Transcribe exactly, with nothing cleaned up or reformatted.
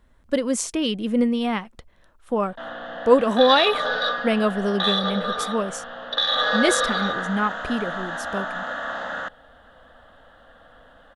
but it was stayed even in the act, for "Boat ahoy!" rang over the lagoon in Hook's voice, and this time it was not Peter who had spoken.